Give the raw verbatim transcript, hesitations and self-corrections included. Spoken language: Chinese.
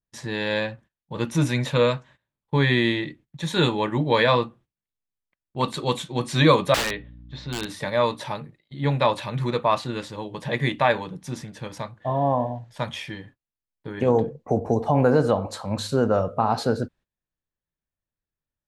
些我的自行车会，就是我如果要，我只我只我只有在就是想要长用到长途的巴士的时候，我才可以带我的自行车上哦，上去。对对就对。普普通的这种城市的巴士是